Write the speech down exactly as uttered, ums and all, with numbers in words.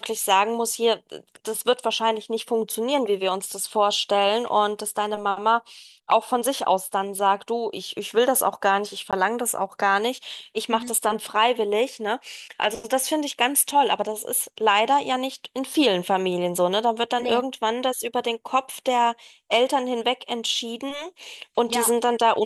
wirklich sagen muss, hier, das wird wahrscheinlich nicht funktionieren, wie wir uns das vorstellen. Und dass deine Mama auch von sich aus dann sagt, du, ich, ich will das auch gar nicht, ich verlange das auch gar nicht, ich mache Mhm. das dann freiwillig, ne? Also das finde ich ganz toll, aber das ist leider ja nicht in vielen Familien so, ne? Da wird dann Nee, irgendwann das über den Kopf der Eltern hinweg entschieden und die ja. sind dann da